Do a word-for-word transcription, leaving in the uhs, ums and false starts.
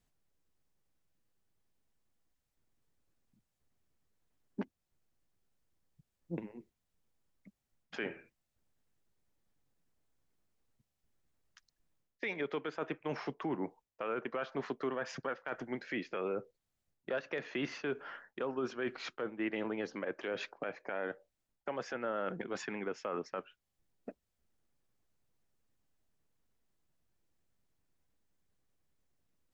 Uhum. Sim. Sim, eu estou a pensar tipo num futuro. Tá? a ver? Tipo, eu acho que no futuro vai, vai ficar tipo, muito fixe. Tá? a ver? Eu acho que é fixe eles meio que expandirem linhas de metro. Eu acho que vai ficar. É uma cena, uma cena engraçada, sabes?